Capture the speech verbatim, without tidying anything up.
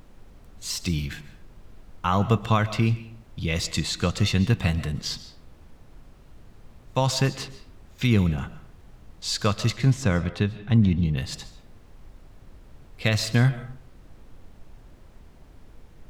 Steve. Alba Party, yes to Scottish independence. Fawcett, Fiona. Scottish Conservative and Unionist. Kestner,